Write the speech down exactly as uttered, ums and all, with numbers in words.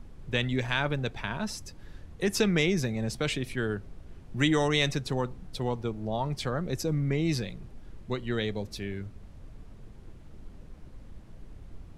than you have in the past, it's amazing. And especially if you're reoriented toward toward the long term, it's amazing what you're able to